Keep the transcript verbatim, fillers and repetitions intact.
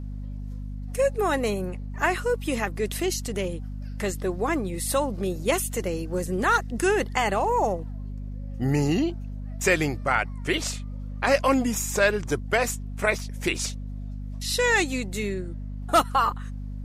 Good morning. I hope you have good fish today, because the one you sold me yesterday was not good at all. Me? Selling bad fish? I only sell the best fresh fish. Sure you do. Ha ha!